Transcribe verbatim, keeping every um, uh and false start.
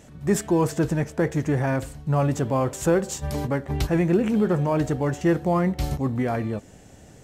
This course doesn't expect you to have knowledge about search, but having a little bit of knowledge about SharePoint would be ideal.